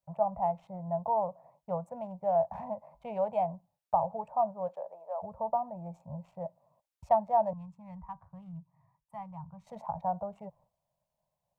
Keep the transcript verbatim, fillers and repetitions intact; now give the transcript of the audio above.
状态是能够有这么一个就有点保护创作者的一个乌托邦的一个形式。像这样的年轻人，他可以在两个市场上都去